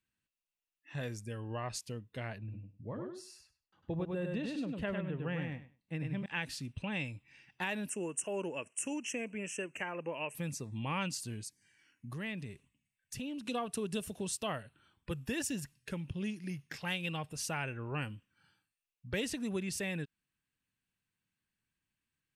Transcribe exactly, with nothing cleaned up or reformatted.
has their roster gotten worse? But with the addition of Kevin Durant and him actually playing, adding to a total of two championship caliber offensive monsters, granted, teams get off to a difficult start, but this is completely clanging off the side of the rim. Basically what he's saying is